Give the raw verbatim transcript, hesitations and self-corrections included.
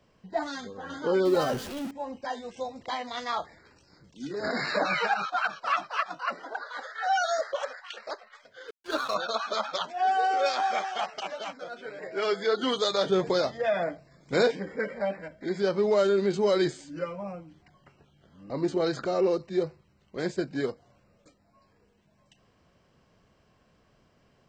Jangan pernah impun kayu songkai mana. Yo, yo, do that national for ya. Yeah. Eh? You see, if you want Miss Wallace. Yeah, man. And Miss Wallace call out to you. When you say to you.